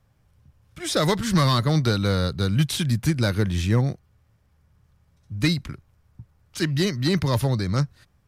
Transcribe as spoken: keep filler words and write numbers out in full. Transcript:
plus ça va, plus je me rends compte de, le, de l'utilité de la religion deep. C'est bien, bien profondément.